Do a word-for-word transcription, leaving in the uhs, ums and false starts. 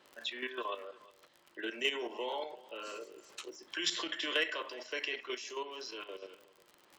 nature, euh, le nez au vent. Euh, c'est plus structuré quand on fait quelque chose euh,